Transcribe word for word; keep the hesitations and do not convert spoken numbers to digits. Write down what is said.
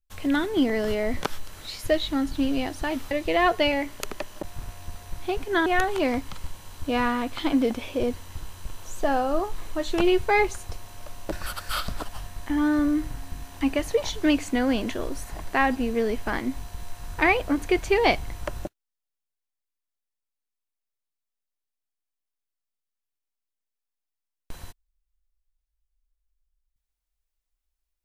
Kanani earlier. She says she wants to meet me outside. Better get out there. Hey Kanani, get out here. Yeah, I kinda did. So, what should we do first? Um, I guess we should make snow angels. That would be really fun. Alright, let's get to it.